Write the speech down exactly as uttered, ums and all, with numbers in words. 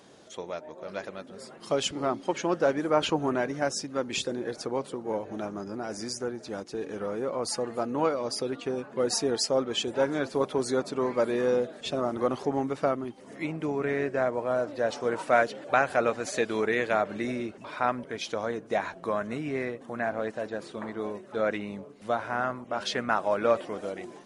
صحبت بکنم در خدمتتون هستم. خواهش می‌کنم. خب شما دبیر بخش هنری هستید و بیشترین ارتباط رو با هنرمندان عزیز دارید جهت ارائه آثار و نوع آثاری که باعث ارسال بشه. در این ارتباط توضیحاتی رو برای شنوندگان خوبمون بفرمایید. این دوره در واقع جشنواره فجر برخلاف سه دوره قبلی هم رشته‌های دهگانه هنرهای تجسمی رو داریم و هم بخش مقالات رو داریم.